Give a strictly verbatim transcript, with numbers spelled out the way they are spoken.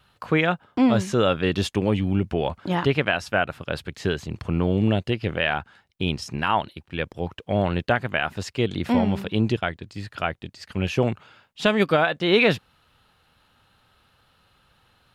queer mm. og sidder ved det store julebord. Ja. Det kan være svært at få respekteret sine pronomener. Det kan være, ens navn ikke bliver brugt ordentligt. Der kan være forskellige former mm. for indirekte og direkte diskrimination, som jo gør, at det ikke er